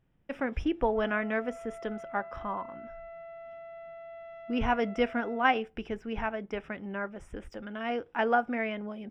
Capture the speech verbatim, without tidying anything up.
different people when our nervous systems are calm. We have a different life because we have a different nervous system. And I, I love Marianne Williamson.